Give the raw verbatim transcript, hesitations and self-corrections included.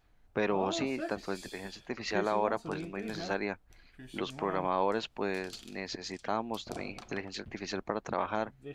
Pero Oh, sí, tanto la six. inteligencia artificial Okay, so ahora what? So pues es they muy they got necesaria. Los Christian Horner. programadores pues necesitábamos también inteligencia artificial para trabajar